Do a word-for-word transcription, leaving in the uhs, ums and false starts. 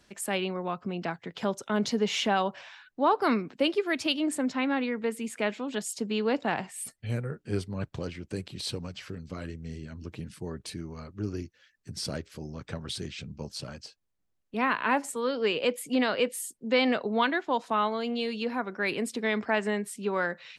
Exciting. We're welcoming Doctor Kilt onto the show. Welcome. Thank you for taking some time out of your busy schedule just to be with us. Hannah, it is my pleasure. Thank you so much for inviting me. I'm looking forward to a really insightful uh, conversation on both sides. Yeah, absolutely. It's, you know, it's been wonderful following you. You have a great Instagram presence. Your